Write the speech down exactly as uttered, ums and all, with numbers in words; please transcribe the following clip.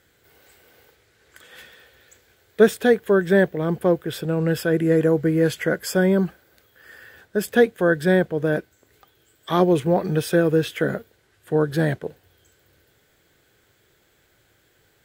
Let's take, for example, I'm focusing on this eighty-eight O B S truck, Sam. Let's take, for example, that I was wanting to sell this truck, for example.